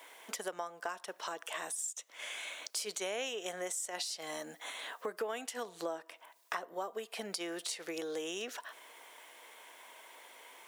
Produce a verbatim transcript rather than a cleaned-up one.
to the Mongata podcast. Today in this session, we're going to look at what we can do to relieve